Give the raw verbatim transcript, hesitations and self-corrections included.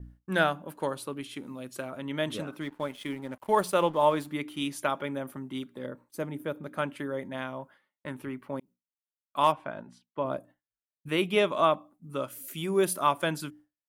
No, of course they'll be shooting lights out. And you mentioned yeah. the three-point shooting, and of course that'll always be a key, stopping them from deep. They're seventy-fifth in the country right now in three-point offense, but they give up the fewest offensive